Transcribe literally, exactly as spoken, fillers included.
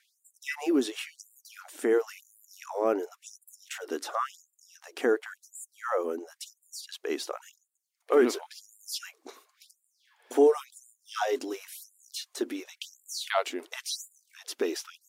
And he was a huge, fairly on in the culture at the time. The character is the hero, and the team is just based on him. Or it's, it's like quote unquote widely to be the case. Got you. It's it's based on